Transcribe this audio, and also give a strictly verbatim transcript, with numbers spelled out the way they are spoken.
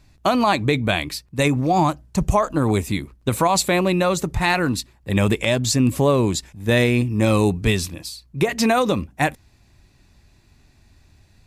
Unlike big banks, they want to partner with you. The Frost family knows the patterns. They know the ebbs and flows. They know business. Get to know them at